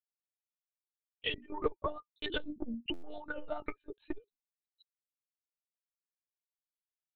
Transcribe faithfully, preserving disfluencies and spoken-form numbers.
En Europa, el álbum tuvo una gran recepción.